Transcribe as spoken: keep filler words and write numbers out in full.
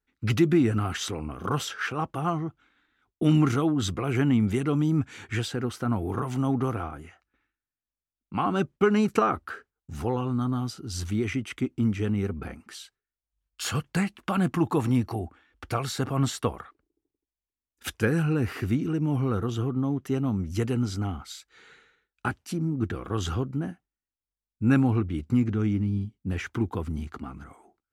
Kdyby je náš slon rozšlapal, umřou s blaženým vědomím, že se dostanou rovnou do ráje. Máme plný tlak, volal na nás z věžičky inženýr Banks. Co teď, pane plukovníku? Ptal se pan Storr. V téhle chvíli mohl rozhodnout jenom jeden z nás. A tím, kdo rozhodne, nemohl být nikdo jiný než plukovník Munro.